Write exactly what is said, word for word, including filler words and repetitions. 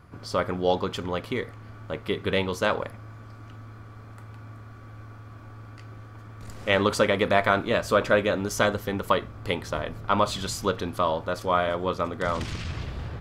so I can wall glitch them like here, like get good angles that way. And looks like I get back on, yeah, so I try to get on this side of the fin to fight pink side. I must have just slipped and fell. That's why I was on the ground.